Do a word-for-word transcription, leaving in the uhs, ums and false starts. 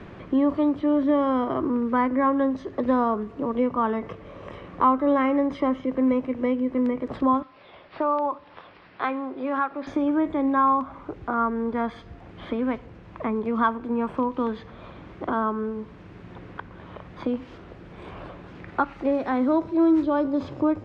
You can choose a background and the, what do you call it, outer line and stuff. You can make it big, you can make it small. So, and you have to save it, and now um, just save it, and you have it in your photos. Um, see? Okay, I hope you enjoyed this quick